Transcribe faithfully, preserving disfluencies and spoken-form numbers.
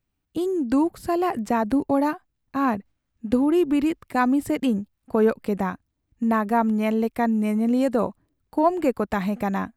ᱤᱧ ᱫᱩᱠ ᱥᱟᱞᱟᱜ ᱡᱟᱹᱫᱩ ᱚᱲᱟᱜ ᱟᱨ ᱫᱷᱩᱲᱤ ᱵᱤᱨᱤᱫ ᱠᱟᱹᱢᱤ ᱥᱮᱫ ᱤᱧ ᱠᱚᱭᱚᱜ ᱠᱮᱫᱟ ᱾ ᱱᱟᱜᱟᱢ ᱧᱮᱞ ᱞᱮᱠᱟᱱ ᱧᱮᱧᱮᱞᱤᱭᱟᱹ ᱫᱚ ᱠᱚᱢ ᱜᱮᱠᱚ ᱛᱟᱦᱮᱸ ᱠᱟᱱᱟ ᱾